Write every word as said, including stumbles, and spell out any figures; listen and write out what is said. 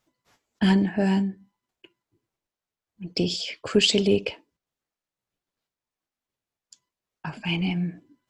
anhören und dich kuschelig auf einem